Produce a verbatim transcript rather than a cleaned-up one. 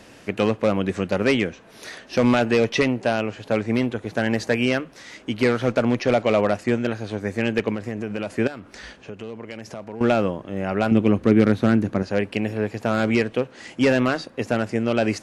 que todos podamos disfrutar de ellos. Son más de ochenta los establecimientos que están en esta guía y quiero resaltar mucho la colaboración de las asociaciones de comerciantes de la ciudad, sobre todo porque han estado por un lado eh, hablando con los propios restaurantes para saber quiénes son los que estaban abiertos y además están haciendo la distribución